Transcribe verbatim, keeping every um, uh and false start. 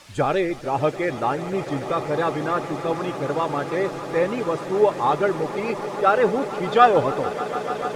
જ્યારે ગ્રાહકે લાઇનની ચિંતા કર્યા વિના ચૂકવણી કરવા માટે તેની વસ્તુઓ આગળ મૂકી ત્યારે હું ખીજાયો હતો.